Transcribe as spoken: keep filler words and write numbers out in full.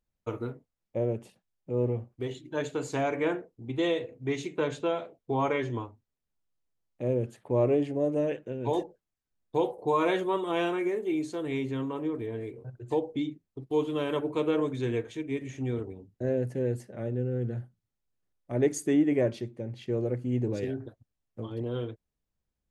vardı. Evet. Doğru. Beşiktaş'ta Sergen, bir de Beşiktaş'ta Quaresma. Evet. Quaresma da evet. Top, top Quaresma'nın ayağına gelince insan heyecanlanıyor yani. Evet. Top bir futbolcunun ayağına bu kadar mı güzel yakışır diye düşünüyorum yani. Evet, evet. Aynen öyle. Alex de iyiydi gerçekten. Şey olarak iyiydi bayağı. Kesinlikle. Çok Aynen öyle.